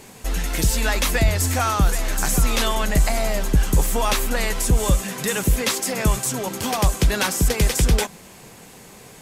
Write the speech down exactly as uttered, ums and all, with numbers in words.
Cause she like fast cars, I seen her on the Ave. Before I fled to her, did a fishtail to a park, then I said to her